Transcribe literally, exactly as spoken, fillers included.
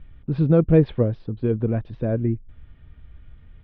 "This is no place for us," observed the latter sadly.